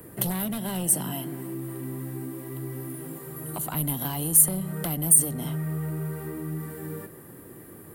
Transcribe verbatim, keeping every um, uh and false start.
Kleine Reise ein. Auf eine Reise deiner Sinne.